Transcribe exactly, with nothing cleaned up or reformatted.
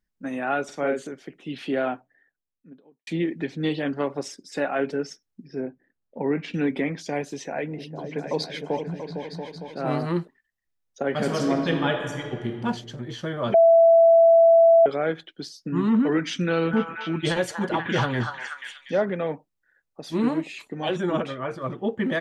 Naja, es war jetzt effektiv ja, mit O G definiere ich einfach was sehr Altes. Diese Original Gangster heißt es ja eigentlich komplett ausgesprochen. Da Mhm. sage ich Weißt du, halt was zu extrem manchen, alt ist wie O P? Passt schon, ich schreibe was. gereift, du bist ein Mhm. Original, Die gut, heißt gut gut abgehangen. Ja, genau. Hast du Mhm. wirklich Alles gemacht, in gut. Ordnung, alles in Ordnung. O P